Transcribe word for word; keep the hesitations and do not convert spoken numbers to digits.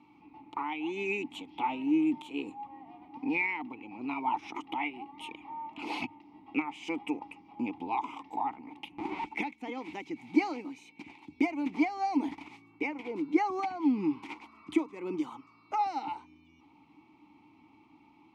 Таити, Таити. Не были мы на ваших Таити. Нас и тут неплохо кормят. Как царев, значит, делалось? Первым делом, первым делом... Чего первым делом? А!